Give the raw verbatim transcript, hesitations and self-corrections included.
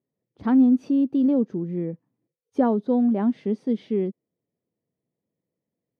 常年期第六主日，教宗良十四世